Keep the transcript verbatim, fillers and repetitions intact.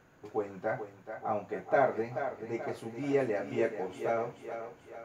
cuenta, aunque tarde, de que su guía le había costado